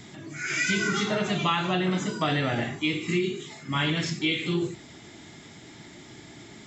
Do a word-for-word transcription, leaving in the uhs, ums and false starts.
ठीक उसी तरह से बाद वाले में से पहले वाला है ए थ्री माइनस ए टू